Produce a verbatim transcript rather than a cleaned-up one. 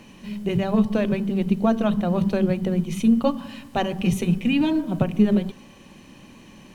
desde agosto del veinte veinticuatro hasta agosto del veinte veinticinco, para que se inscriban a partir de mañana.